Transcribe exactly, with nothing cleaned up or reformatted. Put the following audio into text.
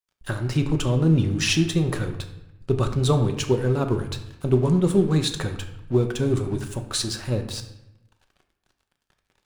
And he put on a new shooting coat, the buttons on which were elaborate, and a wonderful waistcoat worked over with foxes' heads.